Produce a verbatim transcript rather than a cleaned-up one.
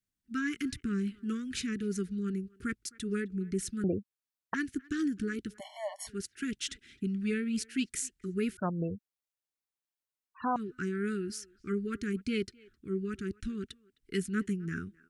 By and by, long shadows of morning crept toward me dismally, and the pallid light of the hills was stretched in weary streaks away from me. How I arose, or what I did, or what I thought, is nothing now.